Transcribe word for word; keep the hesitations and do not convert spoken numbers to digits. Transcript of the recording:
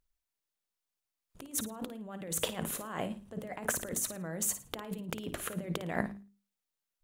These waddling wonders can't fly, but they're expert swimmers, diving deep for their dinner.